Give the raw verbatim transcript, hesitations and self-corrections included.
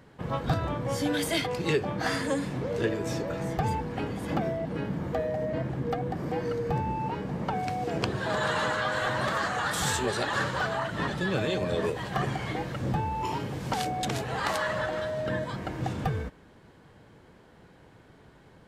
すいません。いえ、大丈夫です。すいません。やってんじゃねえよこの野郎。